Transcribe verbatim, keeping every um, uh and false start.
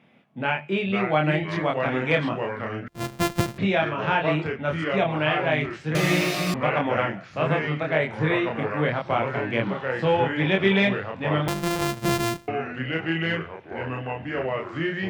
na ili wananchi wa Kangema pia mahali nasikia mnaenda X-ray mpaka Morangi. Sasa tunataka X-ray ikue hapa Kangema. So vile vile nimemwambia waziri